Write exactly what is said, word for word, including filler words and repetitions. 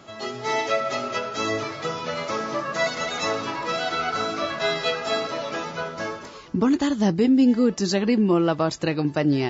Bona tarda, benvinguts, us agraïm molt la vostra companyia.